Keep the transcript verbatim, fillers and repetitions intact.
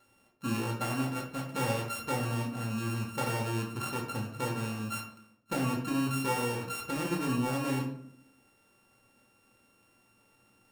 The organic essential oils forming and using thoroughly persistent proteins can be so expanded in learning